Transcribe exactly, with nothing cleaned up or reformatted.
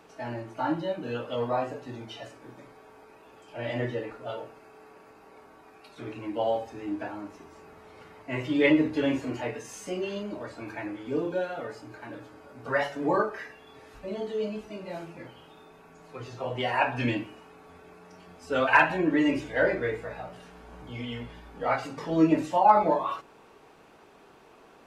and then Sanjam, they'll, they'll rise up to do chest breathing at an energetic level. So we can evolve through the imbalances. And if you end up doing some type of singing or some kind of yoga or some kind of breath work, then you'll do anything down here, which is called the abdomen. So abdomen breathing is very great for health. You, you, you're actually pulling in far more oxygen